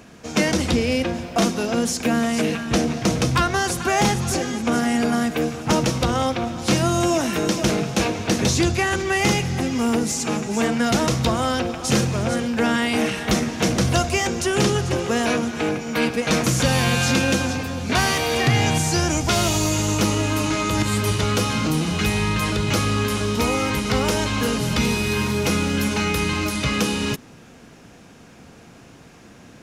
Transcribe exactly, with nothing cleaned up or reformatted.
In the heat of the sky, I'm spending my life about you, 'cause you can make the most when the bonds run dry. Look into the well deep inside you, my desert rose, born under view.